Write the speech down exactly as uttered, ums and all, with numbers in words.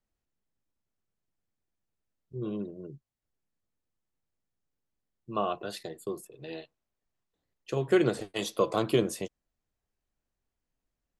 うんうんうん。まあ確かにそうですよね。長距離の選手と短距離の選